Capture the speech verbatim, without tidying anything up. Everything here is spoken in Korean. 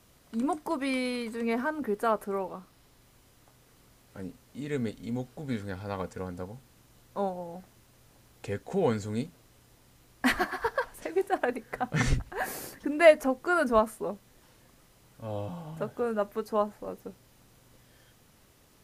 이목구비 중에 한 글자가 들어가. 아니 이름에 이목구비 중에 하나가 들어간다고? 어. 개코 원숭이? 세 글자라니까. 근데 접근은 좋았어. 아... 접근은 나쁘 좋았어 아주.